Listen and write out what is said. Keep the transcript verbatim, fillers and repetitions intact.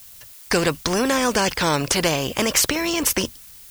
Go to Blue Nile dot com today and experience the